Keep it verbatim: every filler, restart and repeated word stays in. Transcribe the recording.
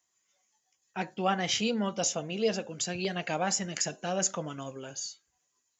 Actuant així, moltes famílies aconseguien acabar sent acceptades com a nobles.